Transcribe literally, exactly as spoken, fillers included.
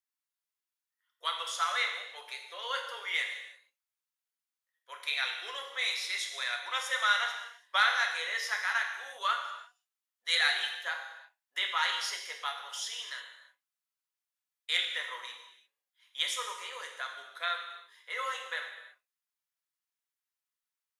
Cuando sabemos, porque todo esto viene, porque en algunos meses o en algunas semanas van a querer sacar a Cuba de la lista de países que patrocinan el terrorismo. Y eso es lo que ellos están buscando. Ellos invertir.